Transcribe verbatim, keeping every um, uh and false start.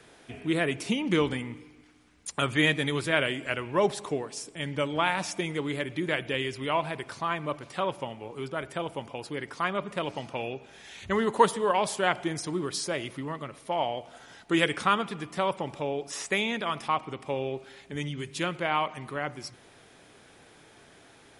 We had a team building event, and it was at a at a ropes course. And the last thing that we had to do that day is we all had to climb up a telephone pole. It was about a telephone pole, so we had to climb up a telephone pole. And we, of course, we were all strapped in, so we were safe. We weren't going to fall. But you had to climb up to the telephone pole, stand on top of the pole, and then you would jump out and grab this